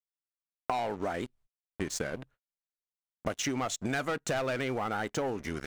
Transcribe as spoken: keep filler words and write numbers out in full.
"All right," he said. "But you must never tell anyone I told you